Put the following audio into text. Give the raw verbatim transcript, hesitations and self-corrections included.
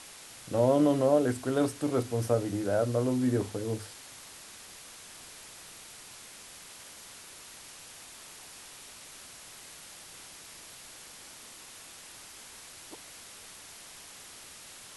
No, no, no, la escuela es tu responsabilidad, no los videojuegos.